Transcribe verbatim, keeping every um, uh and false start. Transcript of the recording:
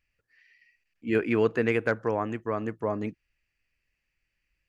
Y, y vos tenés que estar probando y probando y probando.